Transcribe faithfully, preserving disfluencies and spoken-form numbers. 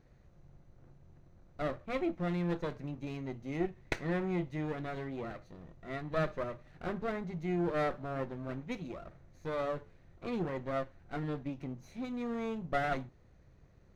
Oh, hey everybody, what's up, it's me, Dane the Dude, and I'm going to do another reaction. And that's right, I'm planning to do uh, more than one video. So, anyway though, I'm going to be continuing by